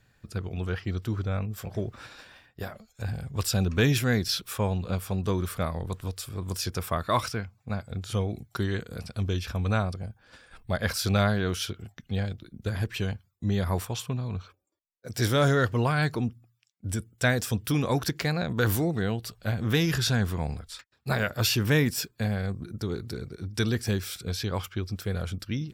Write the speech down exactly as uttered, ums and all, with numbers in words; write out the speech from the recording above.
Dat hebben we onderweg hier naartoe gedaan. Van, goh, ja, uh, wat zijn de base rates van, uh, van dode vrouwen? Wat, wat, wat, wat zit er vaak achter? Nou, zo kun je het een beetje gaan benaderen. Maar echt scenario's, ja, daar heb je meer houvast voor nodig. Het is wel heel erg belangrijk om de tijd van toen ook te kennen. Bijvoorbeeld, uh, wegen zijn veranderd. Nou ja, als je weet, uh, de, de, de delict heeft uh, zich afgespeeld in tweeduizend drie.